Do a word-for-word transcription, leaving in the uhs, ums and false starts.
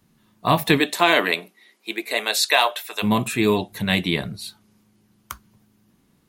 After retiring, he became a scout for the Montreal Canadiens.